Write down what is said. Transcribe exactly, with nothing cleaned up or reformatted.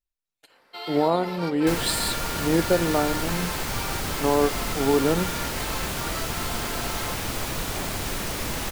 One weaves neither linen nor woolen.